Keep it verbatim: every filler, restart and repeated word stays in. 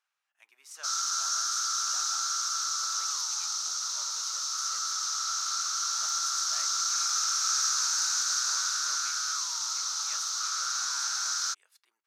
Ein gewisser Laurence Ilaga. Rodriguez beginnt gut, aber das erste Set geht nach hinten. Das zweite gewinnt er nicht. Philippinen, obwohl Roby den ersten Niederschlag wirft. Im